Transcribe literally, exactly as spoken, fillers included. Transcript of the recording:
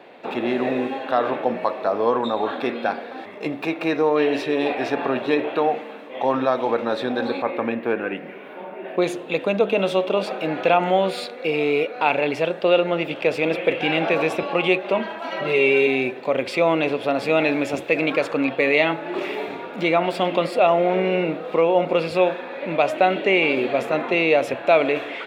Adquirir un carro compactador, una volqueta. ¿En qué quedó ese, ese proyecto con la gobernación del departamento de Nariño? Pues le cuento que nosotros entramos eh, a realizar todas las modificaciones pertinentes de este proyecto, de correcciones, subsanaciones, mesas técnicas con el P D A. Llegamos a un, a un, a un proceso bastante, bastante aceptable